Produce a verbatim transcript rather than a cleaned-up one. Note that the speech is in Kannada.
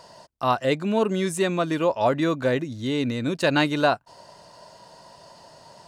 ಆ ಎಗ್ಮೋರ್ ಮ್ಯೂಸಿಯಮ್ಮಲ್ಲಿರೋ ಆಡಿಯೋ ಗೈಡ್ ಏನೇನೂ ಚೆನ್ನಾಗಿಲ್ಲ.